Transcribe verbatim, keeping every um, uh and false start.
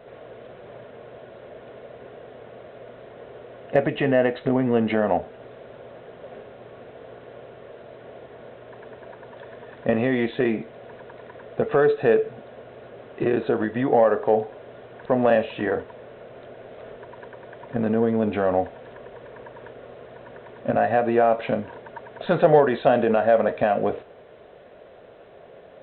Epigenetics New England Journal. And here you see the first hit is a review article from last year in the New England Journal. And I have the option, since I'm already signed in, I have an account with